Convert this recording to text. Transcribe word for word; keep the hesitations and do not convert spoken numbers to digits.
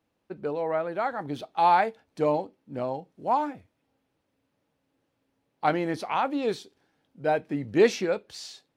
at Bill O'Reilly dot com because I don't know why. I mean, it's obvious that the bishops